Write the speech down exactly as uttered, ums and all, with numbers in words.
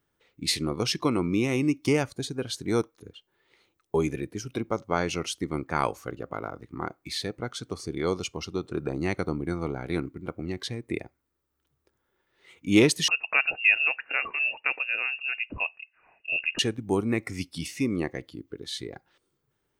Η συνοδός οικονομία είναι και αυτές οι δραστηριότητες. Ο ιδρυτής του TripAdvisor, Steven Kaufer, για παράδειγμα, εισέπραξε το θηριώδες ποσό των τριάντα εννέα εκατομμυρίων δολαρίων πριν από μια εξαετία. Η αίσθηση ότι μπορεί να εκδικηθεί μια κακή υπηρεσία